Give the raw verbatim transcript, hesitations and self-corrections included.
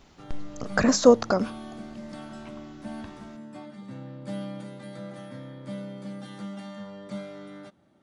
красотка